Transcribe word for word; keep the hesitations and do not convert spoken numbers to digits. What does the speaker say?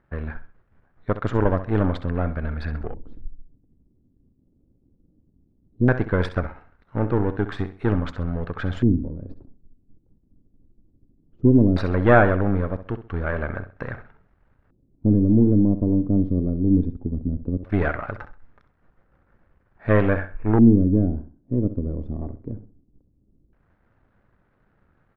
jotka sulavat ilmaston lämpenemisen vuoksi. Jäätiköistä on tullut yksi ilmastonmuutoksen symboleista. Suomalaiselle jää ja lumi ovat tuttuja elementtejä. Monille muille maapallon kansoille lumiset kuvat näyttävät vierailta. Heille lumi ja jää eivät ole osa arkea.